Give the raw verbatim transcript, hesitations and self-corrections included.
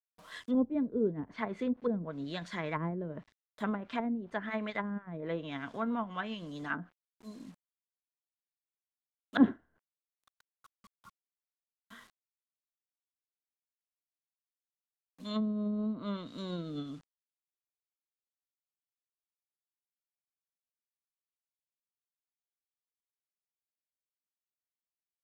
งบอย่างอื่นอะใช้สิ้นเปลืองกว่านี้ยังใช้ได้เลยทำไมแค่นี้จะให้ไม่ได้อะไรอย่างเงี้ยอ้วนมองว่าอย่างงี้นะอืมอืมอืมๆ